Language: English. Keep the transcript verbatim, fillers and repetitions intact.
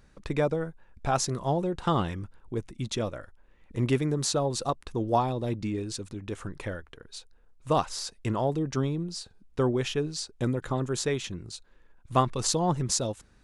together, passing all their time with each other, and giving themselves up to the wild ideas of their different characters. Thus, in all their dreams, their wishes, and their conversations, Vampa saw himself